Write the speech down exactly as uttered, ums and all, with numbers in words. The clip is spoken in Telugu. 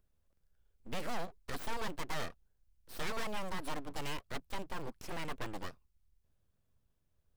బిహు అస్సాం అంతటా సామాన్యంగా జరుపుకునే అత్యంత ముఖ్యమైన పండుగ.